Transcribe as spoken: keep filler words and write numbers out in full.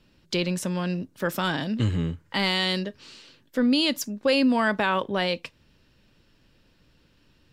dating someone for fun. Mm-hmm. And for me, it's way more about like